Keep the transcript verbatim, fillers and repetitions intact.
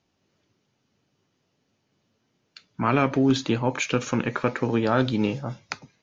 Malabo ist die Hauptstadt von Äquatorialguinea.